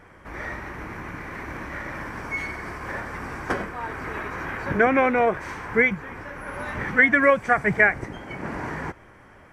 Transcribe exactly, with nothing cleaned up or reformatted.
No, no, no. Read, read the Road Traffic Act.